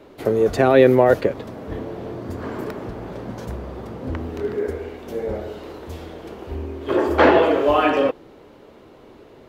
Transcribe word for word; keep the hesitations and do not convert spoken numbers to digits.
from the Italian market.